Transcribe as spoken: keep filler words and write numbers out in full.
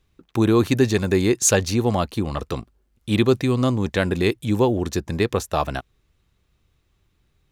പുരോഹിതജനതയെ സജീവമാക്കി ഉണർത്തും, ഇരുപത്തിയൊന്നാം നൂറ്റാണ്ടിലെ യുവഊർജ്ജത്തിന്റെ പ്രസ്താവന